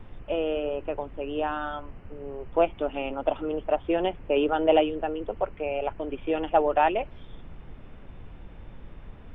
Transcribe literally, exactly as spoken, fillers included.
eh, que conseguían mm, puestos en otras administraciones se iban del ayuntamiento porque las condiciones laborales